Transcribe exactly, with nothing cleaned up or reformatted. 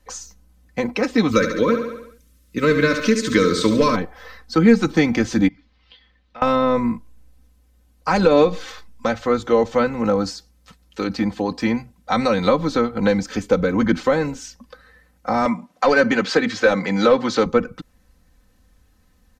And Cassidy was like, what? You don't even have kids together, so why? So here's the thing, Cassidy. Um, I love my first girlfriend when I was thirteen, fourteen. I'm not in love with her. Her name is Christabel. We're good friends. Um, I would have been upset if you said I'm in love with her, but